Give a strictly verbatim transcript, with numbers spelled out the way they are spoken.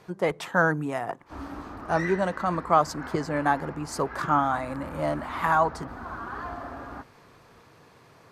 that term yet. Um, you're going to come across some kids that are not going to be so kind, and how to